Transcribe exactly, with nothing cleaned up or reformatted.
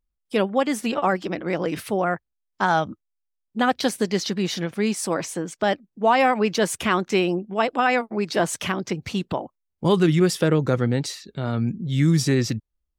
you know, what is the argument really for um, not just the distribution of resources, but why aren't we just counting, why, why aren't we just counting people? Well, the U S federal government um, uses